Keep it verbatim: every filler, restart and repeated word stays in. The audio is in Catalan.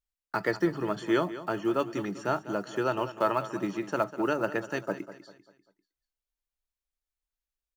Aquesta informació ajuda a optimitzar l'acció de nous fàrmacs dirigits a la cura d'aquesta hepatitis.